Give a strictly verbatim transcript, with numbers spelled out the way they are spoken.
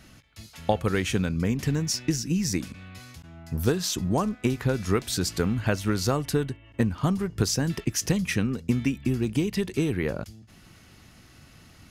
Operation and maintenance is easy. This one-acre drip system has resulted in one hundred percent extension in the irrigated area.